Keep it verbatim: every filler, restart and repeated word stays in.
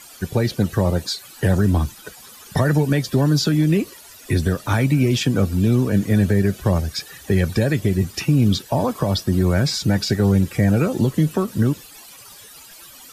replacement products every month. Part of what makes Dorman so unique is their ideation of new and innovative products. They have dedicated teams all across the U S, Mexico, and Canada looking for new